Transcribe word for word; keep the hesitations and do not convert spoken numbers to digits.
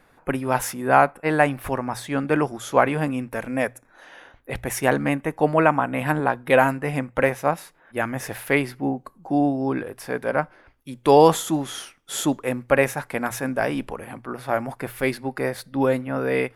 privacidad en la información de los usuarios en Internet, especialmente cómo la manejan las grandes empresas, llámese Facebook, Google, etcétera, y todas sus subempresas que nacen de ahí. Por ejemplo, sabemos que Facebook es dueño de